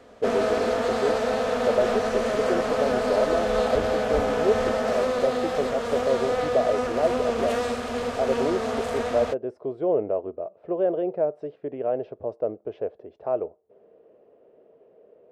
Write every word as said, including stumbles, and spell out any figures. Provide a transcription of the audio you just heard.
Dabei gibt es mittels einer Norma eigentlich schon die Möglichkeit, dass die Kontaktverfolgung überall gleich abläuft. Allerdings gibt es weiter Diskussionen darüber. Florian Rinke hat sich für die Rheinische Post damit beschäftigt. Hallo.